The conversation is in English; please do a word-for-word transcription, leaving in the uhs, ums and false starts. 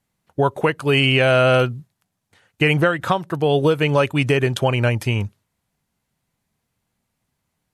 we're quickly uh, getting very comfortable living like we did in twenty nineteen.